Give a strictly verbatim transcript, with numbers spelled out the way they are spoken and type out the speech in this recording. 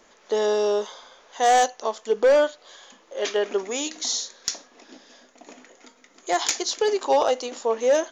the head of the bird, and then the wings. Yeah, it's pretty cool, I think, for here.